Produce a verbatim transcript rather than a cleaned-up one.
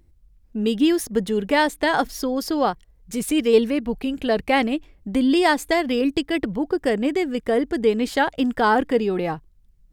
मिगी उस बजुर्गै आस्तै अफसोस होआ जिस्सी रेलवे बुकिंग क्लर्कै ने दिल्ली आस्तै रेल टिकट बुक करने दे विकल्प देने शा इन्कार करी ओड़ेआ।